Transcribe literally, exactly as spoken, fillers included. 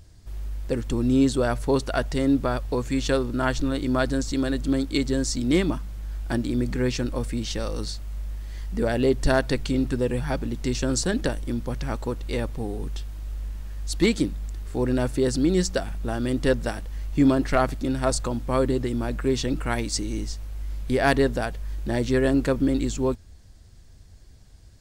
The returnees were first attained by officials of National Emergency Management Agency (NEMA) and immigration officials. They were later taken to the rehabilitation center in Port Harcourt Airport. Speaking, Foreign Affairs Minister lamented that human trafficking has compounded the immigration crisis. He added that Nigerian government is working